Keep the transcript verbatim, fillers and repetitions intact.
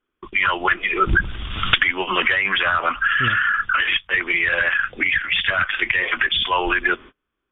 you know, when you we won the games out, and yeah. I just say we uh, we we started the game a bit slowly.